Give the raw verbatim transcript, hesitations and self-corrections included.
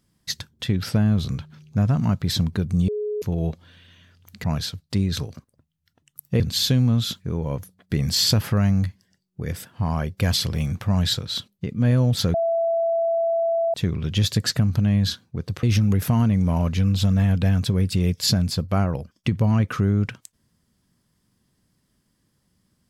two thousand. Now that might be some good news for the price of diesel. Consumers who have been suffering with high gasoline prices. It may also to logistics companies with the Asian refining margins are now down to eighty-eight cents a barrel. Dubai crude